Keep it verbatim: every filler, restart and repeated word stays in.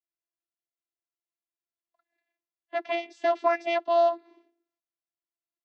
Okay, so for example,